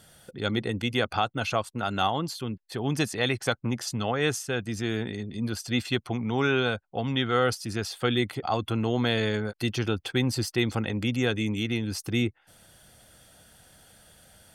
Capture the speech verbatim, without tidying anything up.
ja mit Nvidia Partnerschaften announced und für uns jetzt ehrlich gesagt nichts Neues. Diese Industrie vier Punkt null, Omniverse, dieses völlig autonome Digital Twin System von Nvidia, die in jede Industrie